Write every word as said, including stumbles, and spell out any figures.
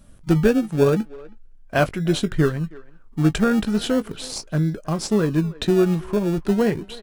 The bit of wood, after disappearing, returned to the surface and oscillated to and fro with the waves.